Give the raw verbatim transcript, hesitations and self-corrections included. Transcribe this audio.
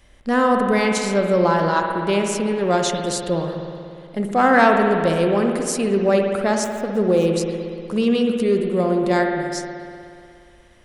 Now the branches of the lilac were dancing in the rush of the storm, and far out in the bay one could see the white crests of the waves gleaming through the growing darkness.